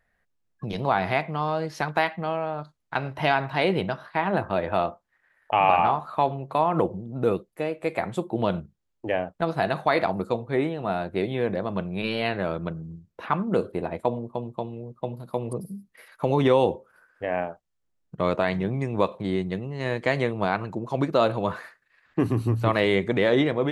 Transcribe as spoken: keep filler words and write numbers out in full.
những bài hát nó sáng tác nó, anh theo anh thấy thì nó khá là hời hợt và nó À, không có đụng được cái cái cảm xúc của mình. dạ. Nó có thể nó khuấy động được không khí nhưng mà kiểu như để mà mình nghe rồi mình thấm được thì lại không không không không không không có vô. Dạ. Rồi toàn những nhân vật gì, những ờ, cá nhân mà anh cũng không biết tên không à. Sau này cứ để ý là mới biết